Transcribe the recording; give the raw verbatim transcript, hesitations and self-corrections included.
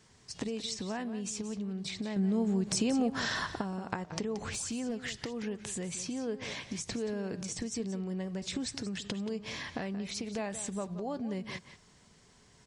встреч с вами. И сегодня мы начинаем новую тему а, о трех силах. Что же это за силы? Действительно, мы иногда чувствуем, что мы а, не всегда свободны.